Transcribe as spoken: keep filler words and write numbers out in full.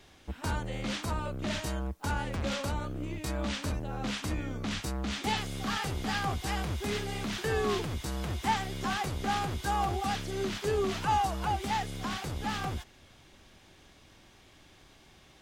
Honey, how can I go on here without you? Yes, I'm down and feeling blue, and I don't know what to do. Oh, oh yes, I'm down.